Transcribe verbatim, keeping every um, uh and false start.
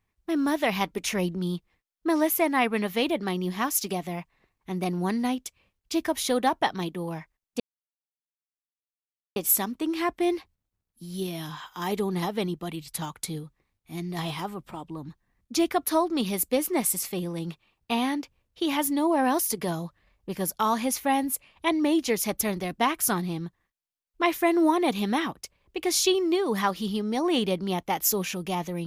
My mother had betrayed me. Melissa and I renovated my new house together, and then one night, Jacob showed up at my door. Did something happen? Yeah, I don't have anybody to talk to, and I have a problem. Jacob told me his business is failing, and he has nowhere else to go, because all his friends and majors had turned their backs on him. My friend wanted him out, because she knew how he humiliated me at that social gathering.